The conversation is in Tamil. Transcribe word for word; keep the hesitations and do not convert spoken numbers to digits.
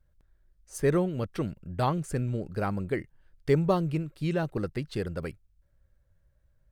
செரோங் மற்றும் டாங்சென்மு கிராமங்கள் தெம்பாங்கின் கீலா குலத்தைச் சேர்ந்தவை.